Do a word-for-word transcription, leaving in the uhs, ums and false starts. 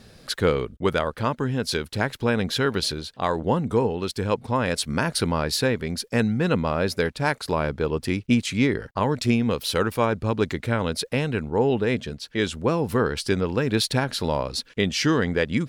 Code. With our comprehensive tax planning services, our one goal is to help clients maximize savings and minimize their tax liability each year. Our team of certified public accountants and enrolled agents is well versed in the latest tax laws, ensuring that you